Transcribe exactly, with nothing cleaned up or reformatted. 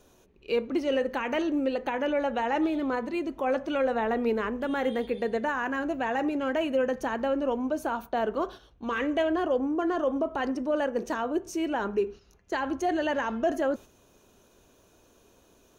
எப்படி சொல்லுறது, கடல் கடல் உள்ள வெலை மீன் மாதிரி இது குளத்துல உள்ள வெலை மீன் அந்த மாதிரி தான் கிட்டத்தட்ட. ஆனால் வந்து வெலை மீனோட இதோட சதை வந்து ரொம்ப சாஃப்டாக இருக்கும். மண்டைனா ரொம்பனா ரொம்ப பஞ்சு போல் இருக்கும். சவிச்சிடலாம், அப்படி சவிச்சா நல்லா ரப்பர் சவி